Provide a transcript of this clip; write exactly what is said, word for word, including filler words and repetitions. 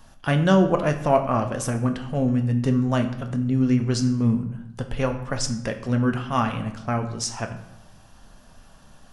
I know what I thought of as I went home in the dim light of the newly risen moon, the pale crescent that glimmered high in a cloudless heaven.